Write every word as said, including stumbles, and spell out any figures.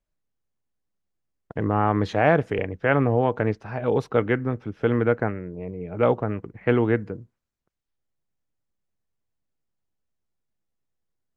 ما مش عارف يعني، فعلا هو كان يستحق اوسكار جدا في الفيلم ده، كان يعني اداؤه كان حلو جدا.